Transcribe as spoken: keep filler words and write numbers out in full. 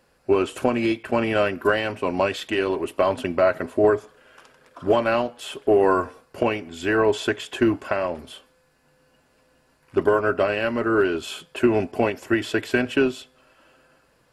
was twenty-eight, twenty-nine grams. On my scale, it was bouncing back and forth. One ounce or zero point zero six two pounds. The burner diameter is two point three six inches.